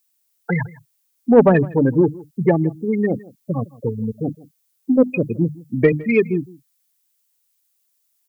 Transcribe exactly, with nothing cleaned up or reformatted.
ꯑꯌꯥ mobile phone ꯑꯗꯨ ꯌꯥꯝꯅ ꯇꯣꯏꯅ ꯆꯥꯔꯖ ꯇꯧꯕ ꯃꯊꯧ ꯅꯠꯇ꯭ꯔꯕꯗꯤ ꯕꯦꯇ꯭ꯔꯤ ꯑꯗꯨ